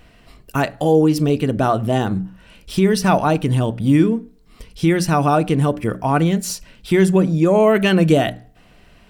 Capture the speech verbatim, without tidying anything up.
I always make it about them. Here's how I can help you. Here's how I can help your audience. Here's what you're going to get.